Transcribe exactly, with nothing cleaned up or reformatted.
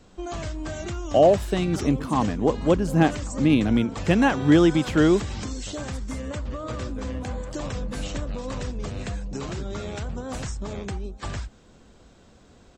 All things in common. What what does that mean? I mean, can that really be true?